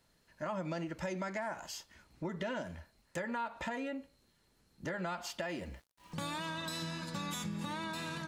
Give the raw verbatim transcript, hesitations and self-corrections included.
and I don't have money to pay my guys. We're done. They're not paying. They're not staying.